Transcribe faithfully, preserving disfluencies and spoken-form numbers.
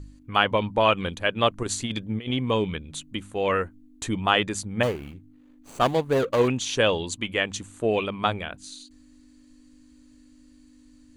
My bombardment had not proceeded many moments before, to my dismay, some of their own shells began to fall among us.